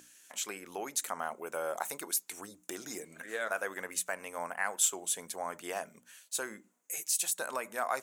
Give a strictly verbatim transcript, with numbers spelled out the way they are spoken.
Actually, Lloyd's come out with a, I think it was three billion dollars yeah. that they were going to be spending on outsourcing to I B M. So it's just that, like, yeah, I